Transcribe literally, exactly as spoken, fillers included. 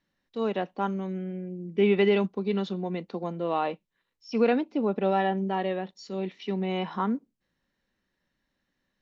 Tu in realtà non devi vedere un pochino sul momento quando vai. Sicuramente puoi provare ad andare verso il fiume Han,